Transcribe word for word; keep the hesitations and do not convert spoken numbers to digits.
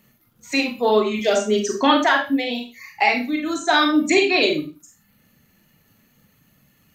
Simple, you just need to contact me and we do some digging.